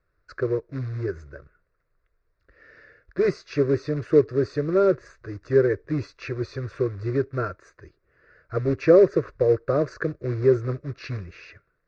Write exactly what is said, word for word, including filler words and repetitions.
уезда. тысяча восемьсот восемнадцатый — тысяча восемьсот девятнадцатый обучался в Полтавском уездном училище.